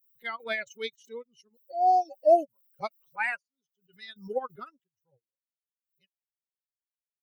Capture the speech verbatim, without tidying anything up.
Look out last week, students from all over cut classes to demand more gun control.